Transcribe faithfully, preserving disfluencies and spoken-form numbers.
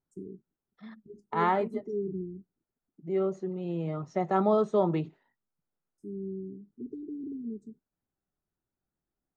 Sí, estoy Ay, en Dios, turno. Dios mío. O sea, está en modo zombie. Sí, no tengo una noche.